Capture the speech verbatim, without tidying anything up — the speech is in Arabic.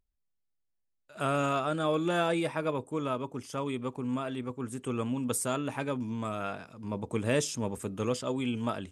آه انا والله اي حاجه باكلها، باكل شوي، باكل مقلي، باكل زيت وليمون، بس اقل حاجه ما, ما باكلهاش، ما بفضلهاش قوي المقلي.